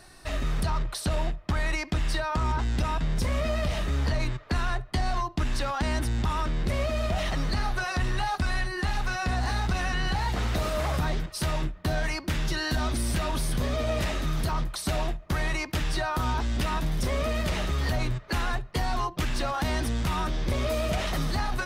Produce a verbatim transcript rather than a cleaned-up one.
Talk so pretty, but your heart got tea. Late night devil, put your hands on me. And never, never, never, ever let go. Fight so dirty, but your love so sweet. Talk so pretty, but your heart got tea. Late night devil, put your hands on me. And never,